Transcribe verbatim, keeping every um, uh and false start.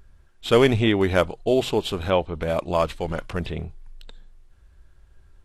So in here we have all sorts of help about large format printing.